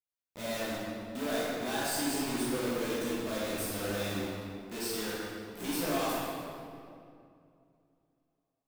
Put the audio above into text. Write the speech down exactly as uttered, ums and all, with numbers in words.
And you're right, last season he was really good, didn't play against Notre Dame this year. He's been off